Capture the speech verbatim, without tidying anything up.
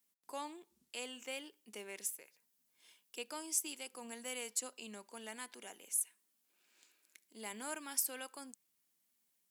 con el del deber ser, que coincide con el derecho y no con la naturaleza. La norma solo contiene